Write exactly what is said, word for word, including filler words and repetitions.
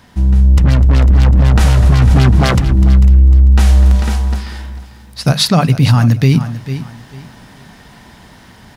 So that's slightly behind the beat.